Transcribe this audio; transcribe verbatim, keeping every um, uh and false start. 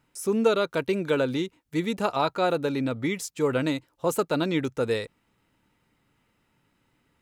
ಸುಂದರ ಕಟಿಂಗ್ಗಳಲ್ಲಿ ವಿವಿಧ ಆಕಾರದಲ್ಲಿನ ಬೀಡ್ಸ್ ಜೋಡಣೆ ಹೊಸತನ ನೀಡುತ್ತದೆ.